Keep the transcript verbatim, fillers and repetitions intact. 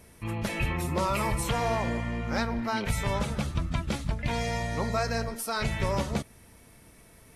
Ma non so e non penso, non vedo e non sento,